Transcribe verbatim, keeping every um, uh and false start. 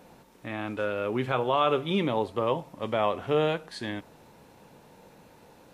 And uh, we've had a lot of emails, Bo, about hooks and